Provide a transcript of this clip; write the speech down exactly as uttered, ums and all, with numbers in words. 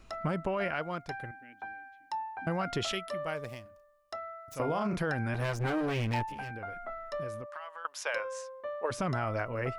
My boy, I want to congratulate you. I want to shake you by the hand. It's a long turn that has no lane at the end of it, as the proverb says, or somehow that way.